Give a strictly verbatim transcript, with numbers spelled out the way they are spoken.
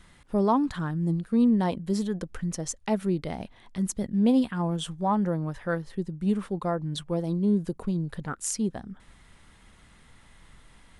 For a long time, the Green Knight visited the princess every day and spent many hours wandering with her through the beautiful gardens where they knew the queen could not see them.